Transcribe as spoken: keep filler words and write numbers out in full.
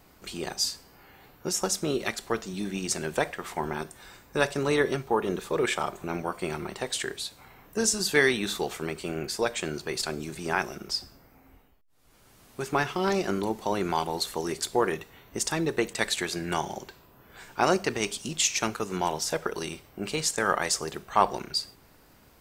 P S. This lets me export the U Vs in a vector format that I can later import into Photoshop when I'm working on my textures. This is very useful for making selections based on U V islands. With my high and low poly models fully exported, it's time to bake textures in Nald. I like to bake each chunk of the model separately in case there are isolated problems.